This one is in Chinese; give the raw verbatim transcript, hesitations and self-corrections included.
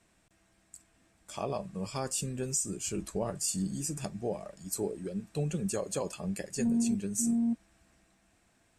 卡朗德哈清真寺是土耳其伊斯坦布尔一座原东正教教堂改建的清真寺。